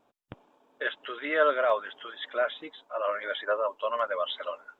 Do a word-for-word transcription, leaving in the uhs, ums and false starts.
Estudia el grau d'Estudis Clàssics a la Universitat Autònoma de Barcelona.